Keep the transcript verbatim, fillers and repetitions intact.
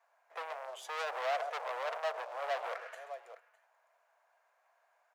en el Museo de Arte Moderno de Nueva York.